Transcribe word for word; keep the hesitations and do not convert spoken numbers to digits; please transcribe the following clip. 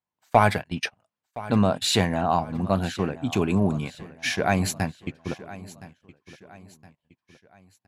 发展历程了。那么显然啊，我们刚才说了，一九零五年是爱因斯坦提出的。